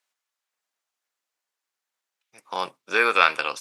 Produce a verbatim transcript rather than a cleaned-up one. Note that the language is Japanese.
ほんどういうことなんだろう。